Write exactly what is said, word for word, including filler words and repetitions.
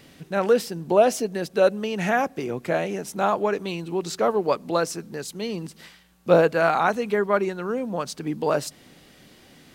Now listen, blessedness doesn't mean happy, okay? It's not what it means. We'll discover what blessedness means. But uh, I think everybody in the room wants to be blessed.